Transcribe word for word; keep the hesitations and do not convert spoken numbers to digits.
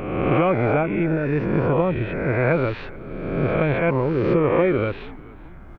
Donkeys aren't even at a disadvantage ahead of us. The Spanish Admiral is still afraid of us.